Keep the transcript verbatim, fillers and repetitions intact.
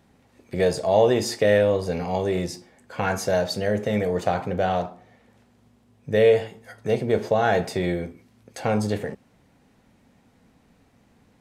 Because all these scales and all these concepts and everything that we're talking about, they, they can be applied to tons of different